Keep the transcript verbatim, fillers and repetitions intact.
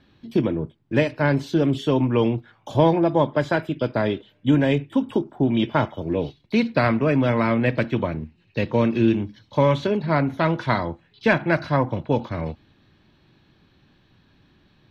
ที่มนุษย์และการเสื่อมโทรมลงของระบอบประชาธิปไตยอยู่ในทุกๆภูมิภาคของโลกติดตามด้วยเมืองลาวในปัจจุบันแต่ก่อนอื่นขอเชิญทานฟังข่าวจากนักข่าวของพวกเขา